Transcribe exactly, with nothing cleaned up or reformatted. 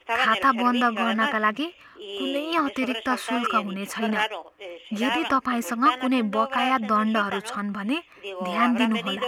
खाता बन्द गर्नका लागि कुनै अतिरिक्त शुल्क हुने छैन। यदि तपाईसँग कुनै बकाया दण्डहरू छन् भने ध्यान दिनुहोला।